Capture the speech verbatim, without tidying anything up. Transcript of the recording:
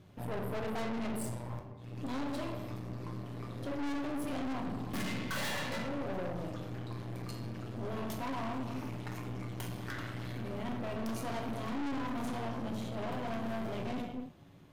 For forty-five minutes. No, check. Check mo natin si ano. Oh. Wala pa. Ayan, pero masarap na. Masarap na siya. Like,